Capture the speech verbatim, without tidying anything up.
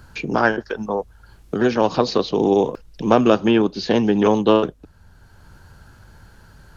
نعرف انه رجعوا خصصوا مبلغ مية وتسعين مليون دولار